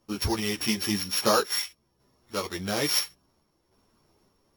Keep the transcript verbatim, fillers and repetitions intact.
the twenty eighteen season starts. That'll be nice.